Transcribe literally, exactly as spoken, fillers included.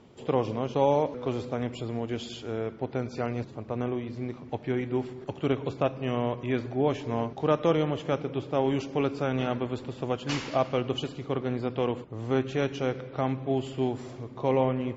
Ostrożność o korzystanie przez młodzież potencjalnie z fentanylu i z innych opioidów, o których ostatnio jest głośno. Kuratorium oświaty dostało już polecenie, aby wystosować list apel do wszystkich organizatorów wycieczek, kampusów, kolonii.